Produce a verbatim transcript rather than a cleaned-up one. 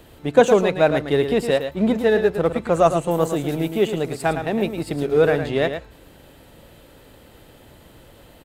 Birkaç örnek vermek gerekirse, İngiltere'de trafik kazası sonrası yirmi iki yaşındaki Sam Hemming isimli öğrenciye